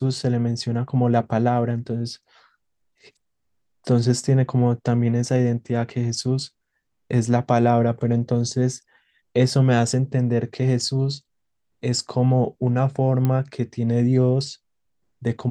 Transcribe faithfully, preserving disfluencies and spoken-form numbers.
se le menciona como la palabra, entonces, entonces tiene como también esa identidad que Jesús es la palabra, pero entonces eso me hace entender que Jesús es como una forma que tiene Dios de